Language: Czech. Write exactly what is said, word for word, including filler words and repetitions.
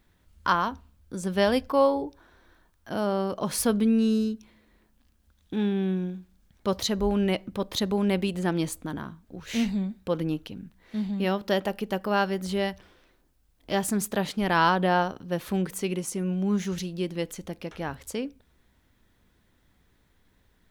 a s velikou uh, osobní mm, potřebou, ne, potřebou nebýt zaměstnaná už mm-hmm. pod nikým. Mm-hmm. Jo, to je taky taková věc, že já jsem strašně ráda ve funkci, kdy si můžu řídit věci tak, jak já chci.